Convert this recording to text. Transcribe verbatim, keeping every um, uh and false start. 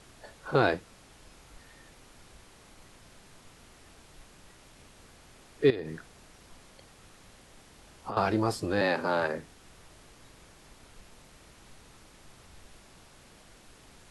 はい。ええ。あ、ありますね。はい。